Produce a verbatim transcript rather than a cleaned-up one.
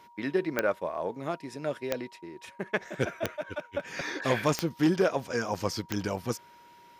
Bilder, die man da vor Augen hat, die sind auch Realität. Auf was für Bilder, auf, äh, auf was für Bilder, auf was